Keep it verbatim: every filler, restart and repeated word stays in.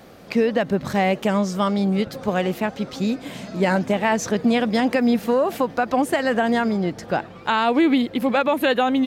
queue d'à peu près quinze à vingt minutes pour aller faire pipi. Il y a intérêt à se retenir bien comme il faut. Faut pas penser à la dernière minute, quoi. Ah oui, oui, il faut pas penser à la dernière minute.